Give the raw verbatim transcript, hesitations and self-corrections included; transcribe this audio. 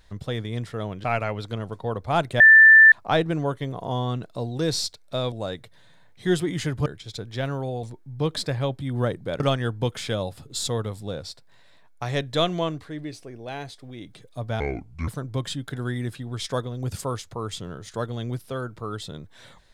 and play the intro and decide I was going to record a podcast, I had been working on a list of like, here's what you should put, just a general books to help you write better, put on your bookshelf sort of list. I had done one previously last week about different books you could read if you were struggling with first person or struggling with third person.